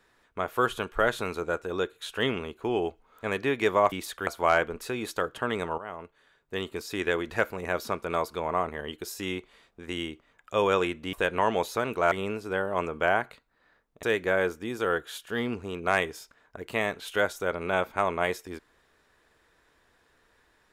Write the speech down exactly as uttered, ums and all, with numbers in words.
My first impressions are that they look extremely cool, and they do give off the screen vibe until you start turning them around. Then you can see that we definitely have something else going on here. You can see the O L E D, that normal sunglasses there on the back. I say guys, these are extremely nice. I can't stress that enough, how nice these